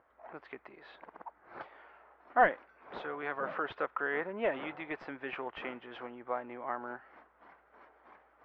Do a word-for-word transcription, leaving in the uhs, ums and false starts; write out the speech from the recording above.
Let's get these. Alright, so we have our first upgrade, and yeah, you do get some visual changes when you buy new armor.